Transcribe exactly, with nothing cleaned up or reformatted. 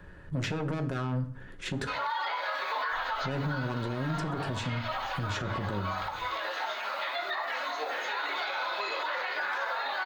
When she had got down, she took Redmond went into the kitchen and shut the door.